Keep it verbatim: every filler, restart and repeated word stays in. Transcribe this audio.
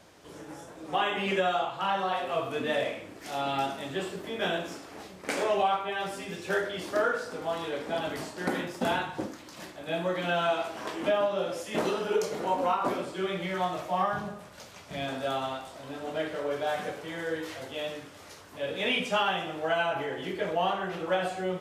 might be the highlight of the day. Uh, in just a few minutes, we're going to walk down and see the turkeys first. I want you to kind of experience that. And then we're going to be able to see a little bit of what Rocco's doing here on the farm. And, uh, and then we'll make our way back up here again. At any time when we're out here, you can wander to the restroom.